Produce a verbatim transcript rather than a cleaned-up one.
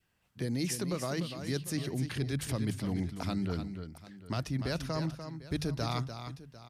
Der nächste Bereich wird sich um Kreditvermittlung handeln. Martin Bertram, bitte da